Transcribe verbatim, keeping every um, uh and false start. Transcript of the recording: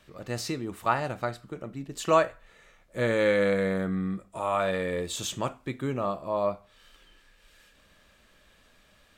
Og der ser vi jo Freja, der faktisk begynder at blive lidt sløj. Øh, og øh, så småt begynder at